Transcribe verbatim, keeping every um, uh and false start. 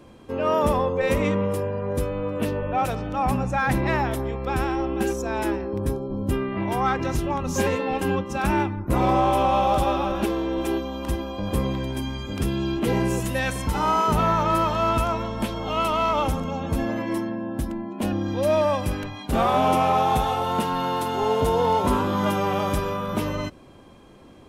No, babe, not as long as I have you by my side. Oh, I just want to say one more time, Lord, bless all, oh, Lord, oh,